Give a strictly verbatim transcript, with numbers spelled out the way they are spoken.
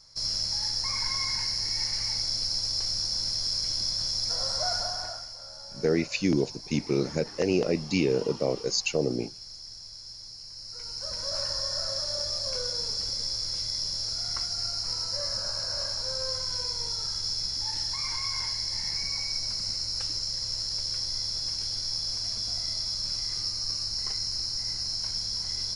Very few of the people had any idea about astronomy.